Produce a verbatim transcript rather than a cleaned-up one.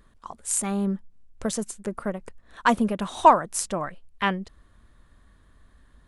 All the same, persisted the critic, I think it a horrid story, and